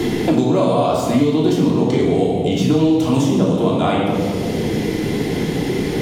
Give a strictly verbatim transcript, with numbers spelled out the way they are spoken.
僕らは水曜どうでしょうのロケを一度も楽しんだことはないと。